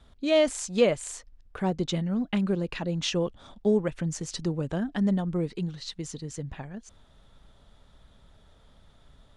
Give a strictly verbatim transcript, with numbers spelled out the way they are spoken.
Yes, yes, cried the General, angrily cutting short all references to the weather and the number of English visitors in Paris.